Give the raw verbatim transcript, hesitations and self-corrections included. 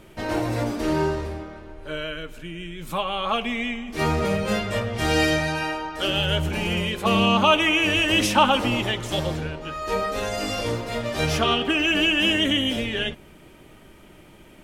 Every valley, every valley shall be exalted, shall be